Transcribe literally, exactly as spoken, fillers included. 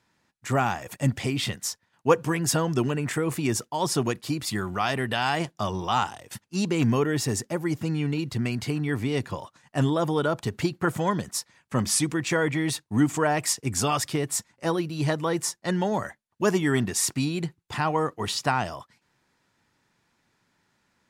Drive and patience. What brings home the winning trophy is also what keeps your ride or die alive. eBay Motors has everything you need to maintain your vehicle and level it up to peak performance, from superchargers, roof racks, exhaust kits, L E D headlights, and more. Whether you're into speed, power, or style,